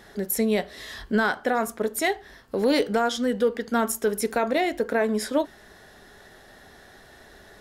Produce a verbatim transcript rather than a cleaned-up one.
цене на транспорте, вы должны до пятнадцатого декабря, это крайний срок,